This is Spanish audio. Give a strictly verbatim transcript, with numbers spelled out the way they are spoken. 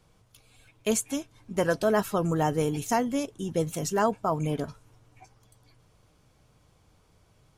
Este derrotó la fórmula de Elizalde y Venceslao Paunero.